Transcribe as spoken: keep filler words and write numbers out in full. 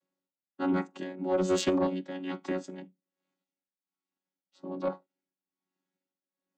なんだっけ、モールス信号みたいにやったやつね。そうだ。